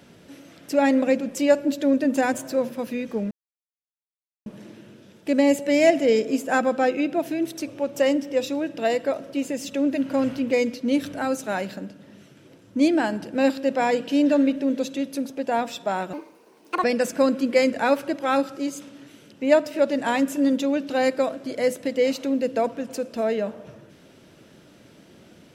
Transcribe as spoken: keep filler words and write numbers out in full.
zu einem reduzierten Stundensatz zur Verfügung. Gemäß B L D ist aber bei über fünfzig Prozent der Schulträger dieses Stundenkontingent nicht ausreichend. Niemand möchte bei Kindern mit Unterstützungsbedarf sparen. Wenn das Kontingent aufgebraucht ist, wird für den einzelnen Schulträger die S P D-Stunde doppelt so teuer.